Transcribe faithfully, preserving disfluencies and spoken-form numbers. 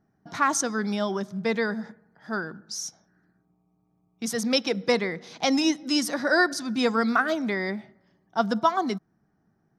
Passover meal with bitter herbs. He says, make it bitter. And these, these herbs would be a reminder of the bondage.